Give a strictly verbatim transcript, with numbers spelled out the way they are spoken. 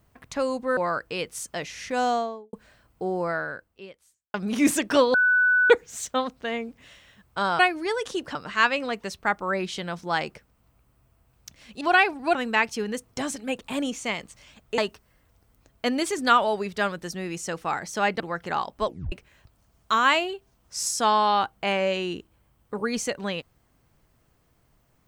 October, or it's a show, or it's a musical or something. Uh, but I really keep com- having like this preparation of like what I what I'm coming back to, and this doesn't make any sense. Like, and this is not what we've done with this movie so far, so I don't work at all. But like, I saw a recently